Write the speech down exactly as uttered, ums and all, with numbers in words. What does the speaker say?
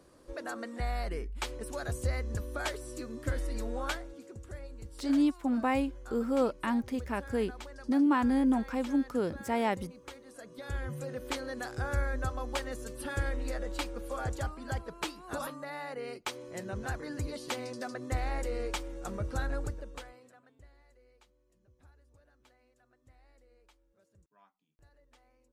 but I'm an addict. It's what I said in the first. You can curse if you want. You can pray in your church. जोंनि फंबाय ओहो आं थैखाखै नों मानो नंखाय बुंखो जाया बि For the feeling I earn, all my winners a turn. You had a cheek before I drop you like the beat. I'm an addict, and I'm not really ashamed. I'm an addict. I'm a clowner with the brain. I'm an addict, and the pot is what I'm laying. I'm an addict. Rocky.